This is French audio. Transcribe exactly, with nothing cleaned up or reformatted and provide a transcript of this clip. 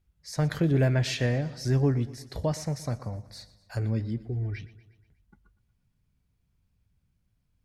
cinq rue de la Machère, zéro huit, trois cent cinquante à Noyer-Beaumongy